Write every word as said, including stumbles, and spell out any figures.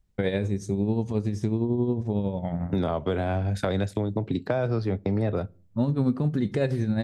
Vea, si supo, si supo. No, pero esa vaina estuvo muy complicada, socio. Qué mierda. ¿Cómo que muy complicado? Si